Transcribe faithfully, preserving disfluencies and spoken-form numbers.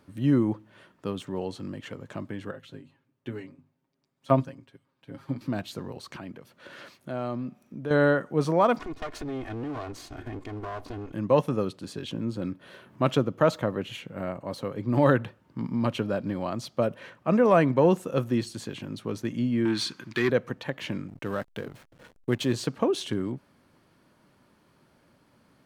review those rules and make sure the companies were actually doing something to to match the rules, kind of. Um, there was a lot of complexity and nuance, I think, involved in, in both of those decisions, and much of the press coverage uh, also ignored m- much of that nuance. But underlying both of these decisions was the E U's Data Protection Directive, which is supposed to